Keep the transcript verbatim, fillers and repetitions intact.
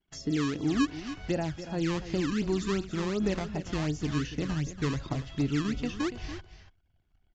فاصله اون درخت‌های خیلی بزرگ رو به راحتی از ریشه و از دل خاک بیرون می‌کشون